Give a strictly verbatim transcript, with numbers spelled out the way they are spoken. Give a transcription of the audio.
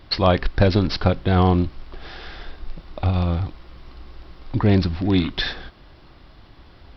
It's like peasants cut down uh, grains of wheat.